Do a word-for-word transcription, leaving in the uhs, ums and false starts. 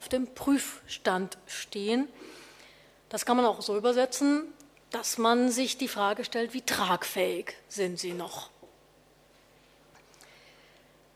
auf dem Prüfstand stehen. Das kann man auch so übersetzen, dass man sich die Frage stellt, wie tragfähig sind sie noch?